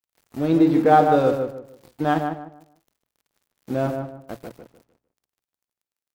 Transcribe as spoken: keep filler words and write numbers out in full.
Wayne, did you grab the snack? No? Okay.